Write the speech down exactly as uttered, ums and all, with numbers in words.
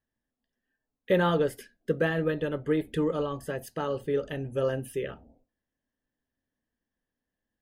In August, the band went on a brief tour alongside Spitalfield and Valencia.